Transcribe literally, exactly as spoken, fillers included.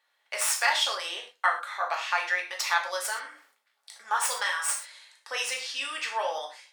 especially our carbohydrate metabolism. Muscle mass plays a huge role